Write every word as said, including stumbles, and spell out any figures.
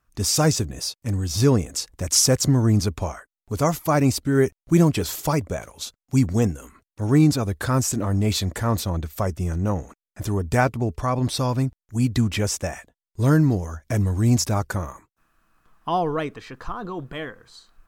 decisiveness, and resilience that sets Marines apart. With our fighting spirit, we don't just fight battles, we win them. Marines are the constant our nation counts on to fight the unknown. And through adaptable problem solving, we do just that. Learn more at marines dot com. All right, the Chicago Bears